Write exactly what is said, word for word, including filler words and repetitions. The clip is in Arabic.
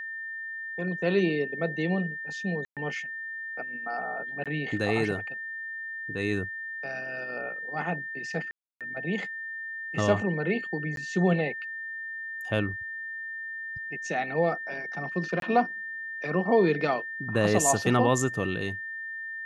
فيلم تالي لمات ديمون اسمه ذا مارشن. كان آه، المريخ ده او حاجه ايه شبه ده؟ كده. ده ايه ده؟ آه واحد بيسافر المريخ، اه. بيسافروا المريخ وبيسيبوه هناك. حلو. بيتس- يعني هو آه كان المفروض في رحله يروحوا ويرجعوا، ده إيه، حصل السفينة عاصفه. باظت ولا ايه؟